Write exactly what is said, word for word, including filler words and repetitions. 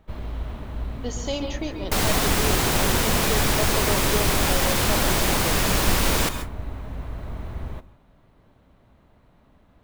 The same treatment had been used on injured Buffalo Bill player Kevin Haggard.